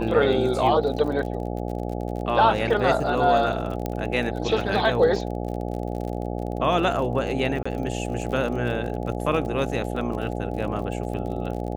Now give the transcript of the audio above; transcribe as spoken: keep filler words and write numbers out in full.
العرض قدام اليوتيوب. اه يعني بقيت اللي هو اجانب كل حاجه حاجه كويسه. اه لا وب... يعني ب... مش مش ب... م... بتفرج دلوقتي افلام من غير ترجمه، بشوف ال...